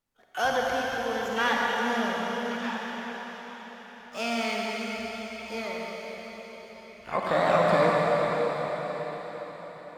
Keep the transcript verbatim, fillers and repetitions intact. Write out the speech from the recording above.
other people is not doing. And yeah. Okay, okay.